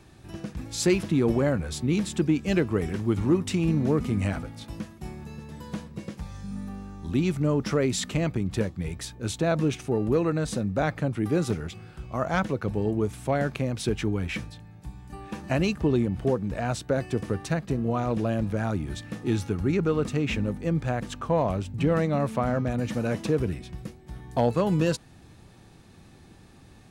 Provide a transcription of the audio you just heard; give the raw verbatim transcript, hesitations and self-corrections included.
Safety awareness needs to be integrated with routine working habits. Leave no trace camping techniques established for wilderness and backcountry visitors are applicable with fire camp situations. An equally important aspect of protecting wildland values is the rehabilitation of impacts caused during our fire management activities. Although missed